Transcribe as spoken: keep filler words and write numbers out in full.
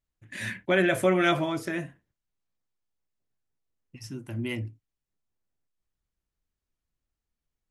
¿Cuál es la fórmula famosa? Eso también.